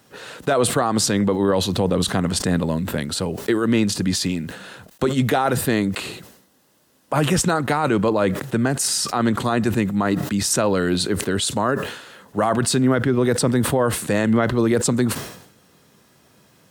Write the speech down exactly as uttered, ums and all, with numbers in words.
that was promising, but we were also told that was kind of a standalone thing. So it remains to be seen. But you got to think, I guess not got to, but like the Mets, I'm inclined to think might be sellers if they're smart. Robertson, you might be able to get something for. Pham, you might be able to get something for.